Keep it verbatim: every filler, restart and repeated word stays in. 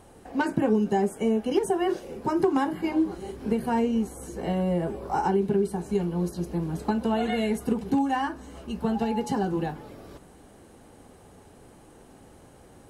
Más preguntas. Eh, quería saber cuánto margen dejáis eh, a la improvisación en vuestros temas. ¿Cuánto hay de estructura y cuánto hay de chaladura?